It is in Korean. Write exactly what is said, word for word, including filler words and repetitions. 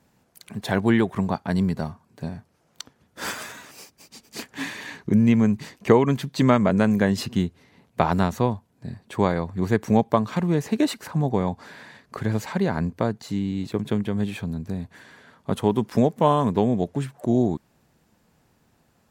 잘 보려고 그런 거 아닙니다. 네. 은님은 겨울은 춥지만 만난 간식이 많아서 네, 좋아요. 요새 붕어빵 하루에 세 개씩 사 먹어요. 그래서 살이 안 빠지 점점점 해주셨는데 아, 저도 붕어빵 너무 먹고 싶고